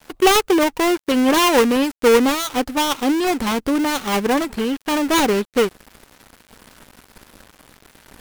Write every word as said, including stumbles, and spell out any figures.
કેટલાક લોકો શિંગડાઓને સોના અથવા અન્ય ધાતુના આવરણથી શણગારે છે.